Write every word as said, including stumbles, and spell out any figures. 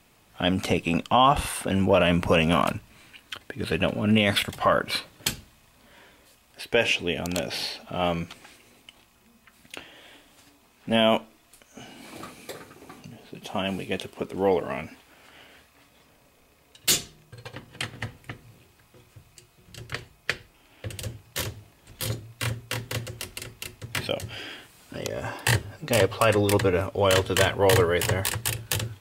I'm taking off and what I'm putting on, because I don't want any extra parts, especially on this. Um, now, it's the time we get to put the roller on. So, I, uh, I think I applied a little bit of oil to that roller right there.